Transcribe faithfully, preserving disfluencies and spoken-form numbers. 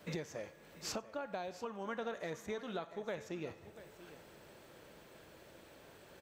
जैसा है, सबका डायपोल मोमेंट अगर ऐसे है तो लाखों का ऐसे ही है।